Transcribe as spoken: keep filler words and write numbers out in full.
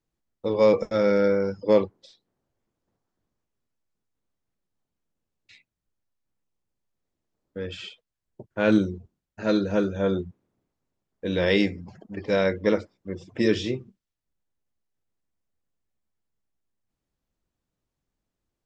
غ... آه... غلط. ماشي. هل هل هل هل اللعيب بتاعك بيلعب في بي اس جي؟